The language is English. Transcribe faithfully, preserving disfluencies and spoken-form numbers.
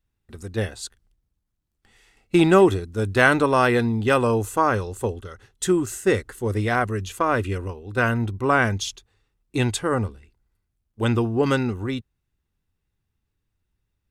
of the desk. He noted the dandelion yellow file folder, too thick for the average five-year-old, and blanched internally when the woman reached